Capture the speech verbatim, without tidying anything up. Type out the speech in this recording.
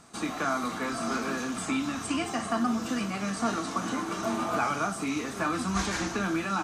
Lo que es el cine. ¿Sigues gastando mucho dinero en eso de los coches? La verdad sí, este, a veces mucha gente me mira en la